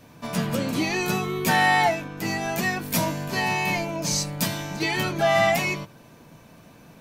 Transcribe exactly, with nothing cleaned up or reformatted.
You make beautiful things. You make